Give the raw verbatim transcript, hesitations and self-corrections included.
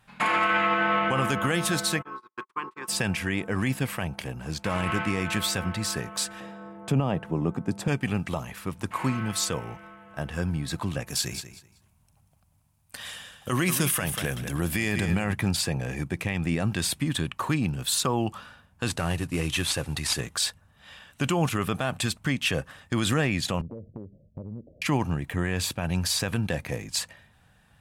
One of the greatest singers of the twentieth century, Aretha Franklin, has died at the age of seventy-six. Tonight we'll look at the turbulent life of the Queen of Soul and her musical legacy. Aretha Franklin, the revered American singer who became the undisputed Queen of Soul, has died at the age of seventy-six. The daughter of a Baptist preacher who was raised on gospel, had an extraordinary career spanning seven decades.